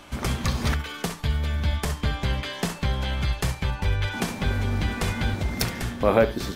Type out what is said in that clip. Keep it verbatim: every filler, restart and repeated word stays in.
I hope this is